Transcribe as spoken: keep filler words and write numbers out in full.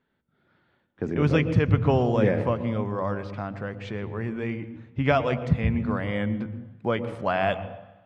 It, it was, was like, like typical like yeah. fucking over artist contract shit where he, they he got like ten grand like flat